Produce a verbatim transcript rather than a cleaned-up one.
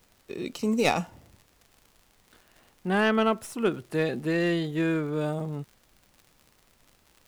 kring det? Nej, men absolut. Det, det är ju... Um,